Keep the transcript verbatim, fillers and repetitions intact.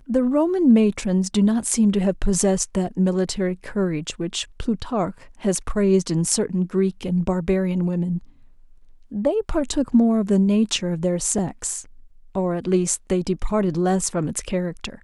The Roman matrons do not seem to have possessed that military courage which Plutarch has praised in certain Greek and barbarian women. They partook more of the nature of their sex, or at least they departed less from its character.